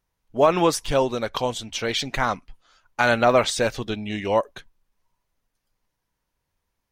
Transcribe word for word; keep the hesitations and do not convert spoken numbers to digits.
One was killed in a concentration camp, and another settled in New York.